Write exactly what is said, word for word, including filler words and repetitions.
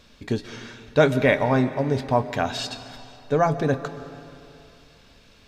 Because don't forget, I on this podcast, there have been a